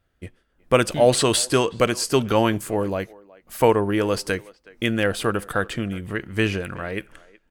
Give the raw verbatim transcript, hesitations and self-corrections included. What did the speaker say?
but it's also still, but it's still going for like photorealistic in their sort of cartoony v- vision, right?